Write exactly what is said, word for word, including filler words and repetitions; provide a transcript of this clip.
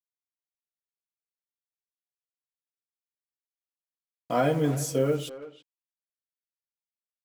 I'm in search